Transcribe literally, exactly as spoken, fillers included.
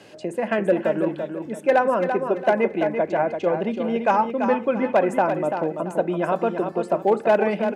अच्छे से हैंडल कर लो। इसके अलावा अंकित गुप्ता ने प्रियंका चाहर चौधरी के लिए कहा, तुम बिल्कुल भी परेशान मत हो, हम सभी यहाँ पर तुमको सपोर्ट कर रहे हैं।